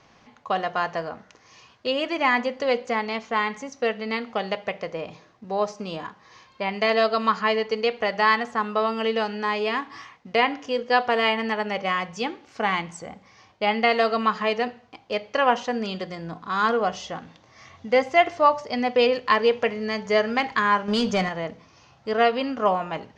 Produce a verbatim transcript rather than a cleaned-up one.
കൊലപാതകം. ഏത് രാജ്യത്ത് വെച്ചാണ് ഫ്രാൻസിസ് ഫെർഡിനാൻഡ് കൊല്ലപ്പെട്ടത്? ബോസ്നിയ. രണ്ടാം ലോക മഹായുദ്ധത്തിൻ്റെ പ്രധാന സംഭവങ്ങളിലൊന്നായ ഡൺകിർക്ക് പലായനം നടന്ന രാജ്യം ഫ്രാൻസ്. രണ്ടാം ലോക മഹായുദ്ധം എത്ര വർഷം നീണ്ടുനിന്നു? ആറു വർഷം. ഡെസേർട്ട് ഫോക്സ് എന്ന പേരിൽ അറിയപ്പെടുന്ന ജർമ്മൻ ആർമി ജനറൽ ഇറവിൻ റോമ്മൽ.